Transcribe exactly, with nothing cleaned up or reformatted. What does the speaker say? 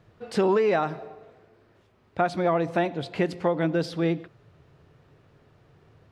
To Leah, Pastor, we already thanked. There's kids program this week.